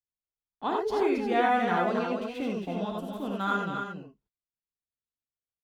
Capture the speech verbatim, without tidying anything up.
ɔnkyere biara na wɔne twetwe nkɔmmɔ toto n'ano.